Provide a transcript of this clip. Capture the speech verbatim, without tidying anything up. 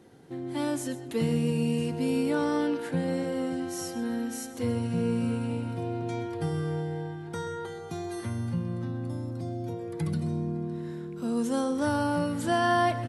As a baby on Christmas Day, oh, the love that